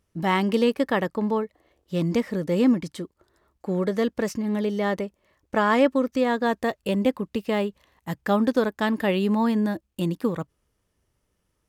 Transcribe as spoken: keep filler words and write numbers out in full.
ബാങ്കിലേക്ക് കടക്കുമ്പോൾ എൻറെ ഹൃദയമിടിച്ചു. കൂടുതൽ പ്രശ്നങ്ങളില്ലാതെ പ്രായപൂർത്തിയാകാത്ത എൻറെ കുട്ടിക്കായി അക്കൗണ്ട് തുറക്കാൻ കഴിയുമോ എന്ന് എനിക്ക് ഉറ